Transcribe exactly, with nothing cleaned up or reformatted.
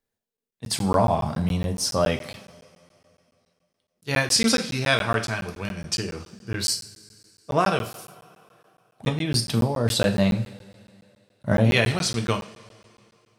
it's raw. I mean, it's like... Yeah, it seems like he had a hard time with women, too. There's a lot of... Well, he was divorced, I think. Right? Yeah, he must have been going...